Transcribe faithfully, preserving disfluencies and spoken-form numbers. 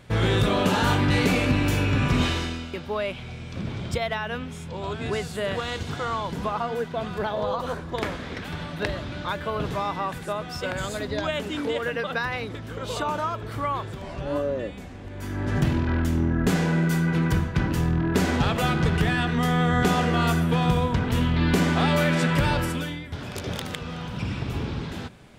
Your boy Jed Adams oh, with the bar whip umbrella. Oh. But I call it a bar half top, so it's I'm gonna do it from quarter to bang. Shut up, Crump. Hey. I blocked the camera on my phone. I wish I could sleep.